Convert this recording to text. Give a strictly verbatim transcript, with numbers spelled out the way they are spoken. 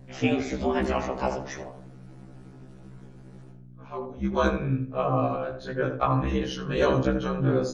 听史宗翰教授他怎么说。毫无疑问，呃，这个党内也是没有真正的